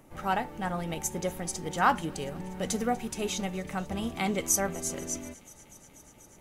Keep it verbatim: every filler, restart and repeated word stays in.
Product not only makes the difference to the job you do, but to the reputation of your company and its services.